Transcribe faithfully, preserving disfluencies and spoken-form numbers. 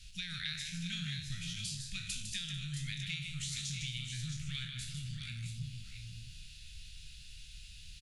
Claire asked her no more questions, but took down a broom and gave her such a beating that her pride was humbled.